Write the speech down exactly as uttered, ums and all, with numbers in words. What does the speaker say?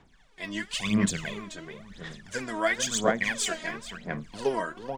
and you came to me. Then the righteous will answer him, Lord,